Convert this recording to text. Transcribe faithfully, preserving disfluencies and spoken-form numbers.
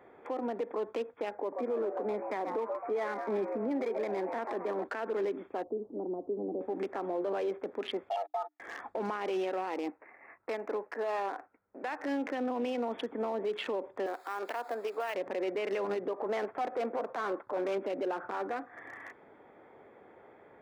formă de protecție a copilului, cum este adopția, nefiind reglementată de un cadru legislativ și normativ în Republica Moldova, este pur și simplu o mare eroare. Pentru că dacă încă în o mie nouă sute nouăzeci și opt a intrat în vigoare prevederile unui document foarte important, Convenția de la Haga,